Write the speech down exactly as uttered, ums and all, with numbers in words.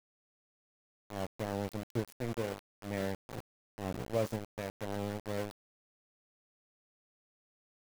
uh, journalism to a single narrative. Um, it wasn't that journalism was